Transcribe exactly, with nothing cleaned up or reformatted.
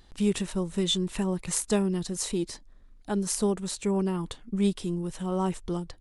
Beautiful vision fell like a stone at his feet, and the sword was drawn out, reeking with her lifeblood.